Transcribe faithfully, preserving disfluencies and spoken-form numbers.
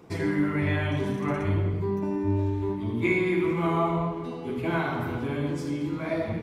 Around his brain and gave him all the confidence he lacked.